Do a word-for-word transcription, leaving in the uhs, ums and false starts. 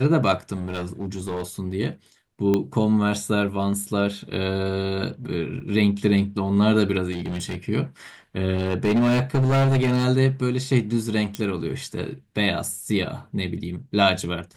de baktım biraz ucuz olsun diye. Bu Converse'ler, Vans'lar, e, renkli renkli onlar da biraz ilgimi çekiyor. E, benim ayakkabılar da genelde hep böyle şey düz renkler oluyor işte. Beyaz, siyah, ne bileyim, lacivert